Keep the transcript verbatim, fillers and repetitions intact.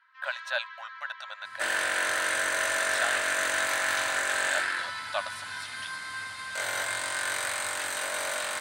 കളിച്ചാൽ ഉൾപ്പെടുത്തുമെന്നൊക്കെ തടസ്സം.